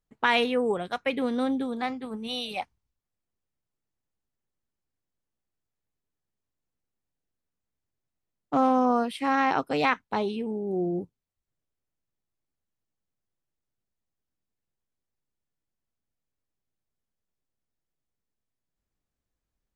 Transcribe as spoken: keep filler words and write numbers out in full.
ไปอยู่แล้วก็ไปดูนู่นดูนั่นดูนี่อ่ะเออใช่เอาก็อยากไปอยู่